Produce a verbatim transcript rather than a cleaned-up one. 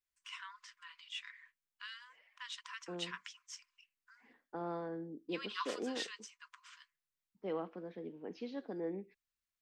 account manager， 嗯，但是它叫产品经理。嗯，也不是，因为你要负责设计的部分。对，我要负责设计部分。其实可能